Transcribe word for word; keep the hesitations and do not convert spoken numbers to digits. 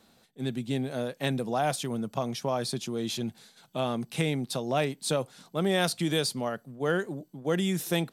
in the beginning, uh, end of last year when the Peng Shuai situation um, came to light. So let me ask you this, Mark, where, where do you think